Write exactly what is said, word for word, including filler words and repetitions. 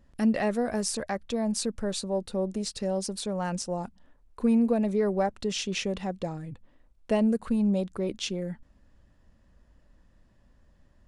And ever as Sir Ector and Sir Percival told these tales of Sir Launcelot, Queen Guinevere wept as she should have died. Then the queen made great cheer.